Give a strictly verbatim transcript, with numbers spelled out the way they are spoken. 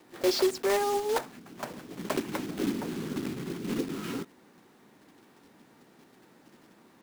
Fish's room.